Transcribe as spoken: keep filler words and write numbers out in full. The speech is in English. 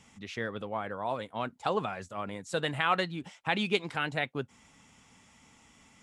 to share it with a wider audience, on televised audience. So then how did you, how do you get in contact with